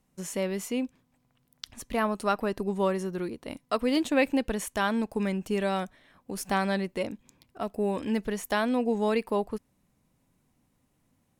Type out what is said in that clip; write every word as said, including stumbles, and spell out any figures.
за себе си, спрямо това, което говори за другите. Ако един човек непрестанно коментира останалите, ако непрестанно говори колко